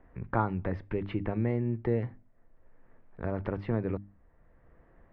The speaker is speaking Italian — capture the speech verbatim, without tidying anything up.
canta esplicitamente la trazione dello